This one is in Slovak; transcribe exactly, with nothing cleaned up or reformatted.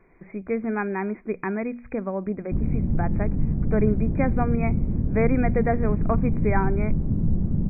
Myslíte, že mám na mysli americké voľby dvetisícdvadsať, ktorým víťazom je, veríme teda, že už oficiálne,